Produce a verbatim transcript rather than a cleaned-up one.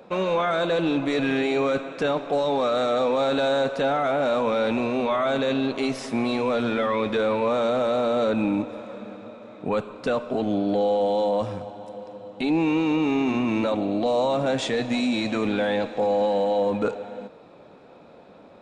على البر والتقوى ولا تعاونوا على الإثم والعدوان واتقوا الله إن الله شديد العقاب.